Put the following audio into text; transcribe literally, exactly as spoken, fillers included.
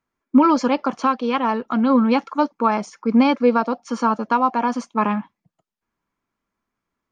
Mullusa rekordsaagi järel on õunu jätkuvalt poes, kuid need võivad otsa saada tavapärasest varem.